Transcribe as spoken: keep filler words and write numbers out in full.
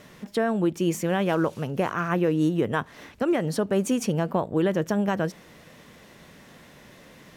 將會至少咧有六名嘅亞裔議員啦，咁人數比之前嘅國會咧就增加咗。